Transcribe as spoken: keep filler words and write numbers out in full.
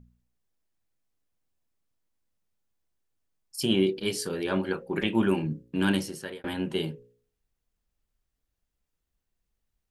Sí, eso, digamos, los currículum no necesariamente